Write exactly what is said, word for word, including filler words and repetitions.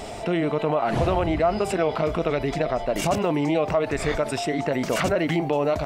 ということもあり、子供にランドセルを買うことができなかったり、パンの耳を食べて生活していたりと、かなり貧乏な